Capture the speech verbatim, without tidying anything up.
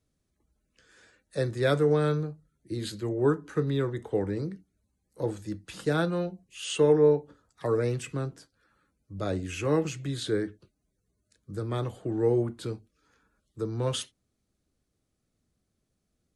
And the other one is the world premiere recording of the piano solo arrangement by Georges Bizet, the man who wrote the most